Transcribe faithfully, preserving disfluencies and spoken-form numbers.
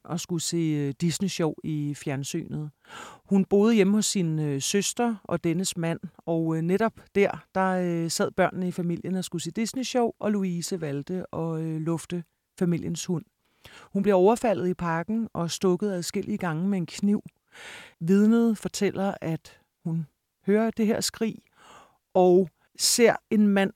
og skulle se Disney-show i fjernsynet. Hun boede hjemme hos sin øh, søster og dennes mand, og øh, netop der, der øh, sad børnene i familien og skulle se Disney-show, og Louise valgte at øh, lufte familiens hund. Hun blev overfaldet i parken og stukket adskillige gange med en kniv. Vidnet fortæller, at hun hører det her skrig og ser en mand